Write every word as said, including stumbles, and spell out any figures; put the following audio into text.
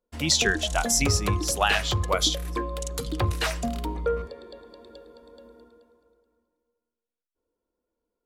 peacechurch.cc slash questions.